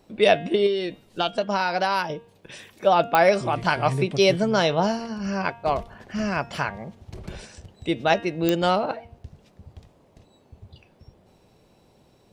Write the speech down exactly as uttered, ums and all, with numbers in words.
เปลี่ยนที่รัฐสภาก็ได้ก่อนไปขอถังออกซิเจนสักหน่อยว่าห้าก่อนห้าถังติดไว้ติดมือน้อย